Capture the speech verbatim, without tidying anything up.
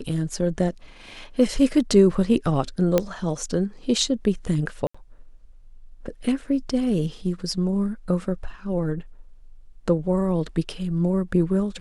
answered that if he could do what he ought in Little Helston, he should be thankful. But every day he was more overpowered. The world became more bewildering.